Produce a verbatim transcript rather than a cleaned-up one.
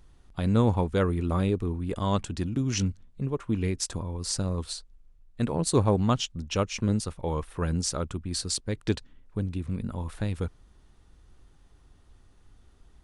I know how very liable we are to delusion in what relates to ourselves, and also how much the judgments of our friends are to be suspected when given in our favor.